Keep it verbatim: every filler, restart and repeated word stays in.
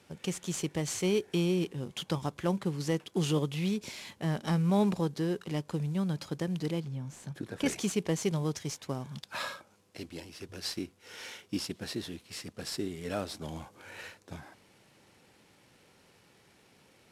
qu'est-ce qui s'est passé et euh, tout en rappelant que vous êtes aujourd'hui euh, un membre de la communion Notre-Dame de l'Alliance. Qu'est-ce qui s'est passé dans votre histoire? ah, Eh bien, il s'est passé, il s'est passé ce qui s'est passé, hélas, dans... dans